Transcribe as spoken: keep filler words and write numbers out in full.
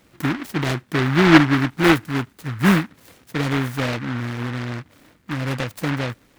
to, so that uh, u will be replaced with v, so that is um, you know rate of change of